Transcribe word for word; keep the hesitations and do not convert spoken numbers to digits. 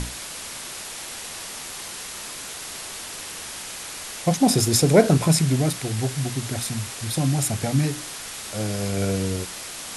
Franchement, ça, ça devrait être un principe de base pour beaucoup, beaucoup de personnes. Comme ça, moi, ça permet euh,